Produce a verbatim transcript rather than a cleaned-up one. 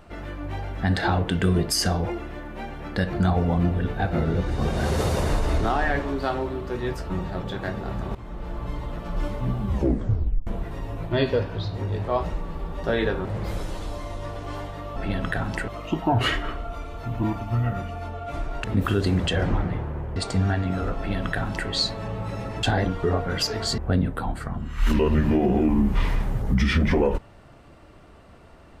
and how to do it so that no one will ever look for them. No a jakbym zamówił, to dziecko musiał czekać na to. No i to też będzie to. To ile bym posłał? European country. Including Germany, exist in many European countries. Child brokers exist when you come from. Dla niego dziesięciolatki.